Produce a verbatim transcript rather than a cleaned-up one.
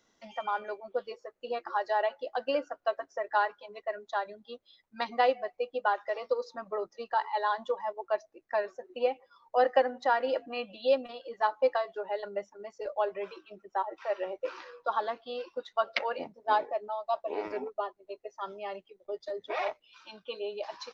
इन तमाम लोगों को दे सकती है। कहा जा रहा है कि अगले सप्ताह तक सरकार केंद्रीय कर्मचारियों की महंगाई भत्ते की बात करें तो उसमें बढ़ोतरी का ऐलान जो है वो कर, कर सकती है और कर्मचारी अपने डीए में इजाफे का जो है लंबे समय से ऑलरेडी इंतजार कर रहे थे। तो हालांकि कुछ वक्त और इंतजार करना होगा, पर ये जरूर बात निकल के सामने आ रही कि बहुत जल्द जो है इनके लिए ये अच्छी